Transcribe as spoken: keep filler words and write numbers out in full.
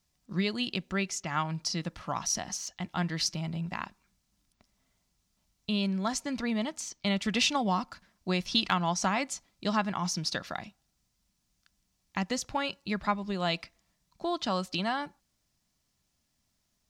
Really, it breaks down to the process and understanding that. In less than three minutes, in a traditional wok with heat on all sides, you'll have an awesome stir fry. At this point, you're probably like, cool, Celestina,